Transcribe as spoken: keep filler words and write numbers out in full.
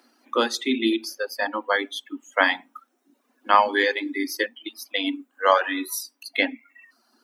Kirsty leads the Cenobites to Frank, now wearing recently slain Rory's skin.